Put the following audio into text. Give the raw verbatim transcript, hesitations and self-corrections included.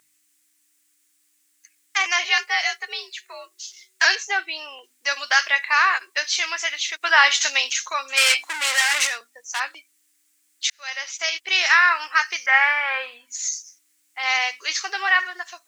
É, não adianta, eu também, tipo, antes de eu vir, de eu mudar pra cá, eu tinha uma certa dificuldade também de comer comida na janta, sabe? Tipo, era sempre, ah, um Rapidez. É, isso quando eu morava na faculdade.